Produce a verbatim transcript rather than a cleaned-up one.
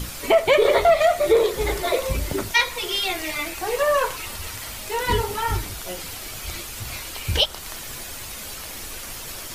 Ah, sige yan na. Ano? Kaya ano ka?